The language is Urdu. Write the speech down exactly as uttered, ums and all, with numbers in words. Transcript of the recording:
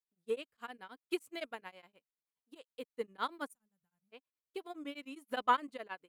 یہ کھانا کس نے بنایا ہے؟ یہ اتنا مسالہ دار ہے کہ وہ میری زبان جلا دے۔